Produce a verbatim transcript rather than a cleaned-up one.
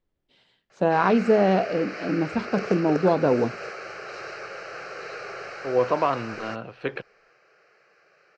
فعايزه نصيحتك في الموضوع دوت. هو طبعا فكرة